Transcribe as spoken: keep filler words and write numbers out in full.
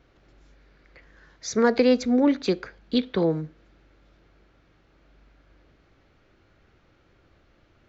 смотреть мультик и том